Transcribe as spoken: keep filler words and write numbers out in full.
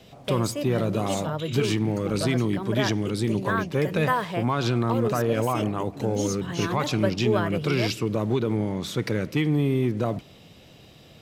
To nas tjera da držimo razinu i podižemo razinu kvalitete. Pomaže nam taj elan oko prihvaćenosti džinova na tržištu, da budemo sve kreativniji, da